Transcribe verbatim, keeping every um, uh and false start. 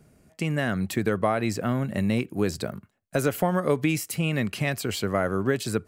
them to their body's own innate wisdom. As a former obese teen and cancer survivor, Rich is a